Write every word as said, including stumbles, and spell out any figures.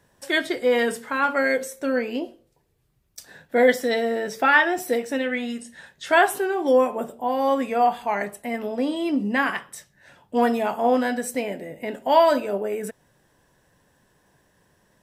Scripture is Proverbs three, verses five and six, and it reads, "Trust in the Lord with all your heart and lean not on your own understanding. In all your ways